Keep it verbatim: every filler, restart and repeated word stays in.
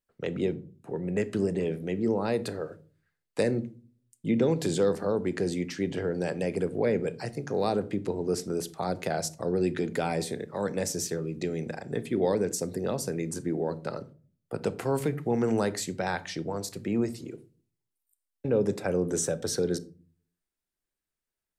maybe you were manipulative, maybe you lied to her, then you don't deserve her because you treated her in that negative way. But I think a lot of people who listen to this podcast are really good guys who aren't necessarily doing that. And if you are, that's something else that needs to be worked on. But the perfect woman likes you back. She wants to be with you. I know the title of this episode is